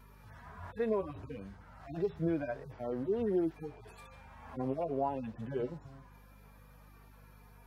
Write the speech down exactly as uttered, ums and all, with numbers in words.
I didn't know what I was doing. I just knew that if I really, really focused on what I wanted to do,